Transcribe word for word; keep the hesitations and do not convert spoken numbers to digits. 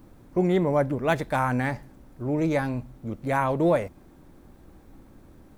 พรุ่งนี้เหมือนว่าหยุดราชการนะรู้หรือยังหยุดยาวด้วย